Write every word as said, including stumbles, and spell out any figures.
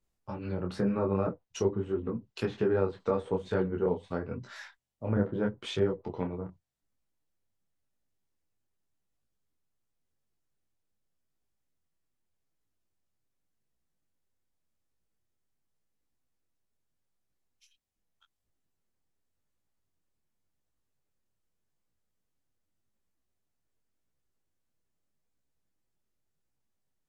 Anlıyorum. Senin adına çok üzüldüm. Keşke birazcık daha sosyal biri olsaydın. Ama yapacak bir şey yok bu konuda.